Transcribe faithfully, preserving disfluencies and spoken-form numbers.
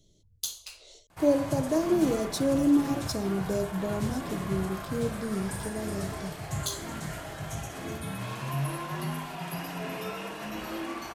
Pol pa dano i Acholi maro camo dek boo ma kiguro ki odii ki layata.